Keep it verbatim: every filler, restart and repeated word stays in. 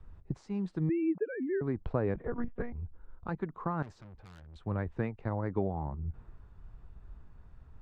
It seems to me that I merely play at everything. I could cry sometimes when I think how I go on.